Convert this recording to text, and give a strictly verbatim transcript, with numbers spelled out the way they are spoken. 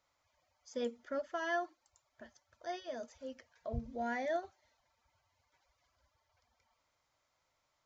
Save profile, press play. It'll take a while.